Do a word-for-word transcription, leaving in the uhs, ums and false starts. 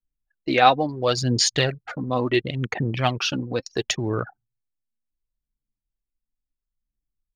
The album was instead promoted in conjunction with the tour.